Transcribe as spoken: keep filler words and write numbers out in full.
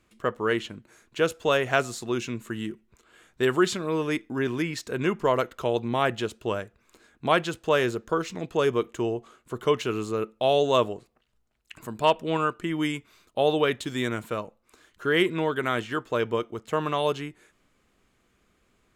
preparation. Just Play has a solution for you. They have recently released a new product called My Just Play. My Just Play is a personal playbook tool for coaches at all levels, from Pop Warner, Pee Wee, all the way to the N F L. Create and organize your playbook with terminology